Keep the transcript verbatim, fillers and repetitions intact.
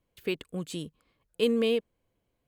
fit اونچی ان میں